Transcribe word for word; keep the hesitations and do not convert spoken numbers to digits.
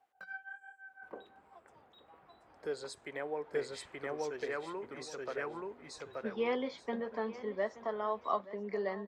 Desespineu el peix, trossegeu-lo i separeu-lo i separeu-lo. Jährlich findet ein Silvesterlauf auf dem Gelände